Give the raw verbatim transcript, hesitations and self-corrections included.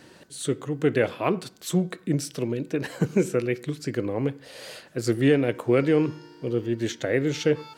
zur Gruppe der Handzuginstrumente. Das ist ein recht lustiger Name. Also wie ein Akkordeon oder wie die steirische.